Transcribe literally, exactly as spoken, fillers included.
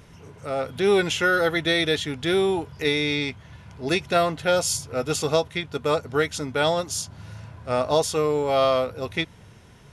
uh, do ensure every day that you do a leak down test. Uh, this will help keep the brakes in balance. Uh, also, uh, it'll keep